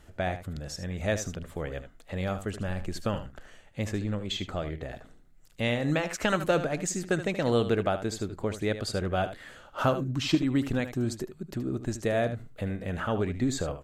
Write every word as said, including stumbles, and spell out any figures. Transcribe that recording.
back from this, and he has something for you. And he offers Mac his phone. And he says, you know, you should call your dad. And Mac's kind of, thought, I guess he's been thinking a little bit about this through the course of the episode, about how should he reconnect to his, to, with his dad, and, and how would he do so?